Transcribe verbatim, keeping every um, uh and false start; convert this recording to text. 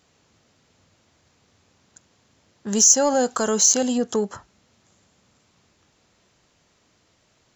веселая карусель ютуб